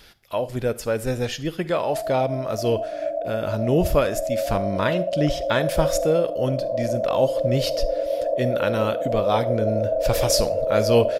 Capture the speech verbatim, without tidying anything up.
Auch wieder zwei sehr, sehr schwierige Aufgaben. Also äh, Hannover ist die vermeintlich einfachste und die sind auch nicht in einer überragenden Verfassung. Also